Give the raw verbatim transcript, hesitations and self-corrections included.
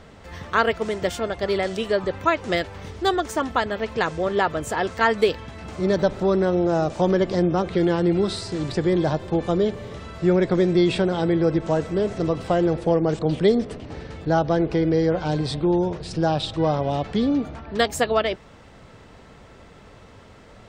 Ang rekomendasyon ng kanilang legal department na magsampa ng reklamo laban sa alkalde. Inadapt po ng uh, Comelec and Bank unanimous, ibig sabihin lahat po kami, yung recommendation ng aming law department na mag-file ng formal complaint laban kay Mayor Alice Go slash Guawaping. Nagsagawa na